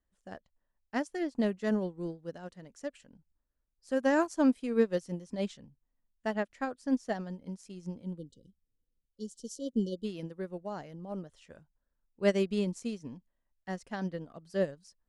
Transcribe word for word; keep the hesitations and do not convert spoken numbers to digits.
that, as there is no general rule without an exception, so there are some few rivers in this nation that have trouts and salmon in season in winter, as to certain there be in the river Wye in Monmouthshire, where they be in season, as Camden observes,